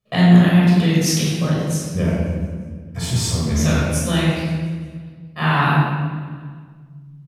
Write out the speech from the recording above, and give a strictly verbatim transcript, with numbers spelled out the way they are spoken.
and then I have to do the skateboards. Yeah. It's just so many. So it's like, uh,